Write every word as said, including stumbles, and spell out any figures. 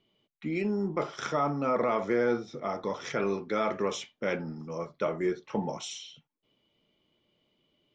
Dyn bychan arafaidd ac ochelgar dros ben oedd Dafydd Tomos.